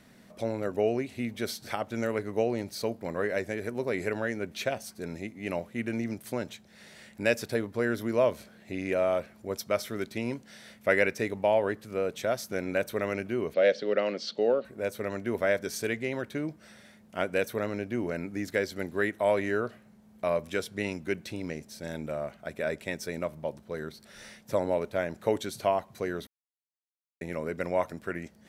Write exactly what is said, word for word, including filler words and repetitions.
Pulling their goalie, he just hopped in there like a goalie and soaked one, right? I think it looked like he hit him right in the chest, and he, you know, he didn't even flinch. And that's the type of players we love. He, uh, what's best for the team. If I got to take a ball right to the chest, then that's what I'm going to do. If I have to go down and score, that's what I'm going to do. If I have to sit a game or two, uh, that's what I'm going to do. And these guys have been great all year of just being good teammates. And uh, I, I can't say enough about the players. I tell them all the time, coaches talk, players, you know, they've been walking pretty